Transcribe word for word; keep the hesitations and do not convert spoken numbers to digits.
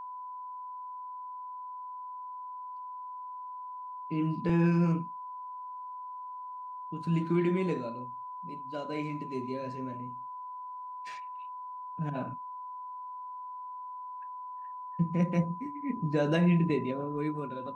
Hint कुछ liquid में लगा लो। नहीं, ज्यादा ही हिंट दे दिया वैसे मैंने। हाँ। ज्यादा हिंट दे दिया, मैं वही बोल रहा था।